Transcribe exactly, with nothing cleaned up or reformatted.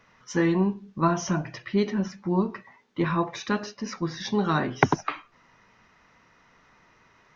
war Sankt Petersburg die Hauptstadt des Russischen Reichs.